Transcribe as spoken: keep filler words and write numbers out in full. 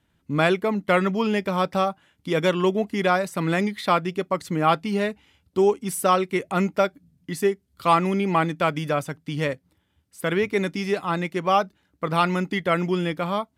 Malcolm Turnbull ने कहा था कि अगर लोगों की राय समलैंगिक शादी के पक्ष में आती है तो इस साल के अंत तक इसे कानूनी मान्यता दी जा सकती है। सर्वे के नतीजे आने के बाद प्रधानमंत्री टर्नबुल ने कहा,